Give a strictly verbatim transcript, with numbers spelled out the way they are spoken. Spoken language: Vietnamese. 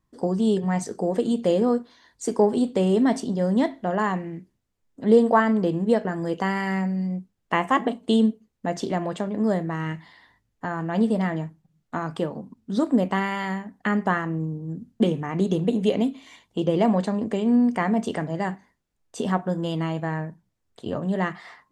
Cố gì ngoài sự cố về y tế thôi. Sự cố về y tế mà chị nhớ nhất đó là liên quan đến việc là người ta tái phát bệnh tim, và chị là một trong những người mà à, nói như thế nào nhỉ? À, kiểu giúp người ta an toàn để mà đi đến bệnh viện ấy, thì đấy là một trong những cái cái mà chị cảm thấy là chị học được nghề này, và kiểu như là